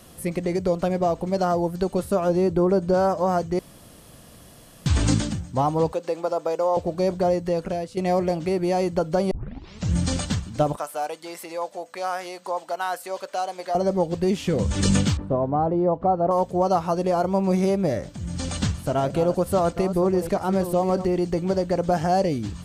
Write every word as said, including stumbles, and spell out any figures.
sinka dhigi doonta mibaa ku mid ah wafdi ku socday dawladda oo hadii maamulka degmada Baydhabo ku qeyb galay deeq raashin ee lan qeybiyay dadan dab khasaare jeysay oo ku kaahay goob ganacsi oo ka taala magaalada Muqdisho Soomaaliya oo qadar oo ku wada hadlay armo muhiim ah saraakiil ku socotay booliska ama Soomaaliya degmada Garbahaarey